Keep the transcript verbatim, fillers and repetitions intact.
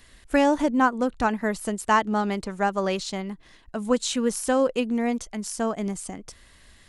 Frail had not looked on her since that moment of revelation, of which she was so ignorant and so innocent.